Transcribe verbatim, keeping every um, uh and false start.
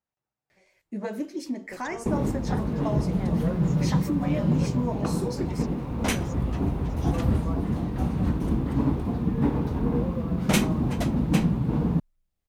Über wirklich eine Kreislaufwirtschaft draußen schaffen wir ja nicht nur Ressourcen.